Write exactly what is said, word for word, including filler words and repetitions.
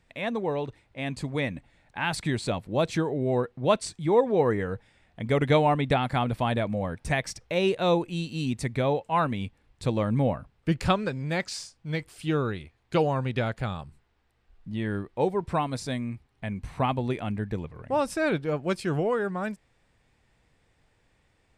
and the world and to win. Ask yourself, what's your war, what's your warrior? And go to go army dot com to find out more. Text A O E E to GoArmy to learn more. Become the next Nick Fury. go army dot com. You're over-promising and probably under-delivering. Well, it said, uh, what's your warrior? Mine.